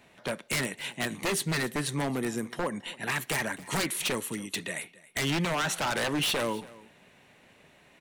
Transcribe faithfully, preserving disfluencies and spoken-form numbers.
up in it. And this minute, this moment is important. And I've got a great show for you today. And you know I start every show